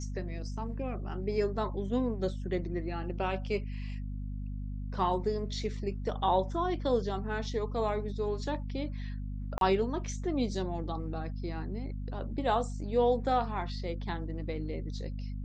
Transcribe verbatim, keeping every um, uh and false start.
istemiyorsam görmem. Bir yıldan uzun da sürebilir yani. Belki kaldığım çiftlikte altı ay kalacağım. Her şey o kadar güzel olacak ki ayrılmak istemeyeceğim oradan belki yani. Biraz yolda her şey kendini belli edecek.